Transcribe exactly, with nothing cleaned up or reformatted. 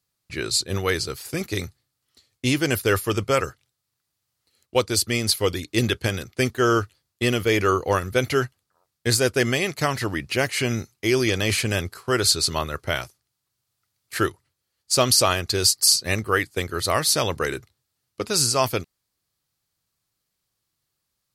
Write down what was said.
in ways of thinking, even if they're for the better. What this means for the independent thinker, innovator, or inventor is that they may encounter rejection, alienation, and criticism on their path. True, some scientists and great thinkers are celebrated, but this is often